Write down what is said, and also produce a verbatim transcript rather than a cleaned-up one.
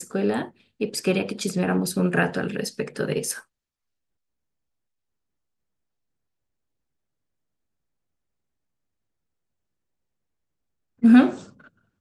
escuela y pues quería que chismeáramos un rato al respecto de eso. Ujú.